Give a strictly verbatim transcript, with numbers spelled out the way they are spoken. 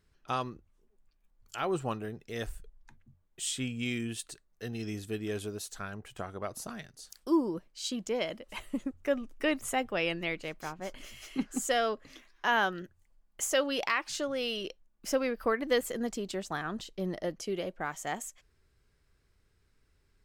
Um, I was wondering if she used any of these videos or this time to talk about science. Ooh, she did. good, good segue in there, J Prophet. so, um, so we actually, so we recorded this in the teacher's lounge in a two-day process.